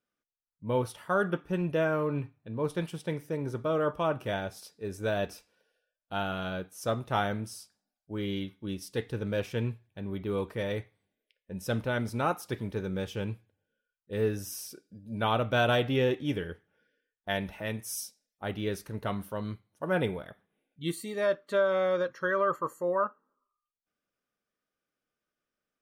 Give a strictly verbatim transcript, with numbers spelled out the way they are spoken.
most hard to pin down and most interesting things about our podcast is that uh, sometimes we we stick to the mission and we do okay, and sometimes not sticking to the mission is not a bad idea either, and hence ideas can come from from anywhere. You see that uh, that trailer for four?